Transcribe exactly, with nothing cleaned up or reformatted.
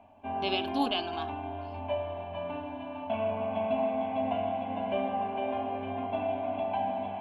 de verdura nomás.